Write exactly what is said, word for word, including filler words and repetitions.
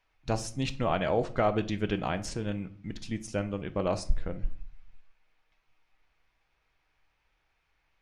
Das ist nicht nur eine Aufgabe, die wir den einzelnen Mitgliedsländern überlassen können.